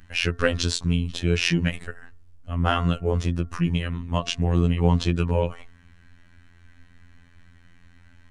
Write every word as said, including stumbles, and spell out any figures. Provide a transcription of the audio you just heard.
She apprenticed me to a shoemaker, a man that wanted the premium much more than he wanted the boy.